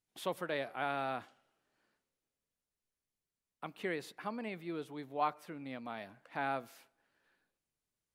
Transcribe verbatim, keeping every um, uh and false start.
So for today, uh, I'm curious, how many of you, as we've walked through Nehemiah, have